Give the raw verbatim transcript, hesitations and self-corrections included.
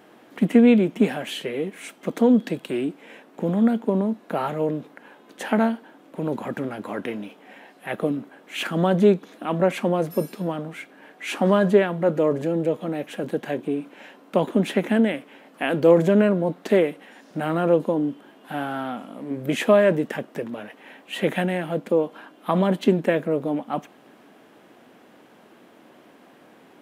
পৃথিবীর ইতিহাসে প্রথম থেকেই কোনো না কোনো কারণ ছাড়া কোনো ঘটনা ঘটেনি। এখন সামাজিক, আমরা সমাজবদ্ধ মানুষ, সমাজে আমরা দশজন যখন একসাথে থাকি তখন সেখানে দশজনের মধ্যে নানা রকম বিষয়াদি থাকতে পারে। সেখানে হয়তো আমার চিন্তা একরকম,